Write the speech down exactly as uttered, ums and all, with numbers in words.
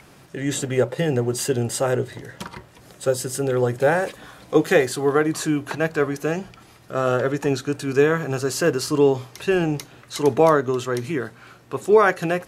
There used to be a pin that would sit inside of here. So that sits in there like that. Okay, so we're ready to connect everything. Uh, everything's good through there. And as I said, this little pin, this little bar goes right here. Before I connect